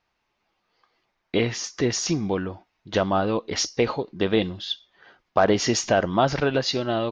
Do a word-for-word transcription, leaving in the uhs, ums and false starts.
Este símbolo, llamado espejo de Venus, parece estar más relacionado